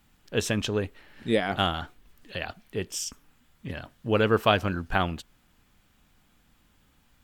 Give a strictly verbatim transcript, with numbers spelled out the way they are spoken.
essentially. Yeah. Uh, yeah. It's, you know, whatever five hundred pounds